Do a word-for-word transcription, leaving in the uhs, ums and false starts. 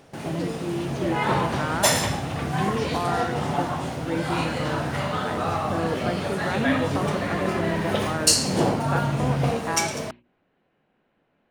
energy to people have, you are just raising your own vibe. So, by surrounding yourself with other women that are successful and have